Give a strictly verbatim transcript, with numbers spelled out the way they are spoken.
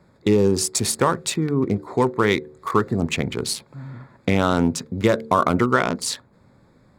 is to start to incorporate curriculum changes mm-hmm. and get our undergrads